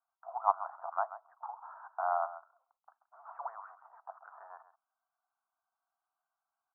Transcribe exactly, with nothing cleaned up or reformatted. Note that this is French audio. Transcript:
programme Mastermind, du coup, euh, mission et objectif, parce que c'est